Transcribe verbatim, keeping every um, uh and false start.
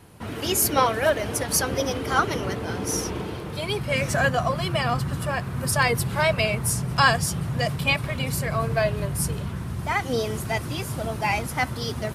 These small rodents have something in common with us. Guinea pigs are the only mammals besides primates, us, that can't produce their own vitamin C. That means that these little guys have to eat their